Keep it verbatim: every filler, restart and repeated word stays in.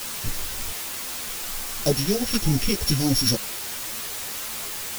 Adioti can kick devices off.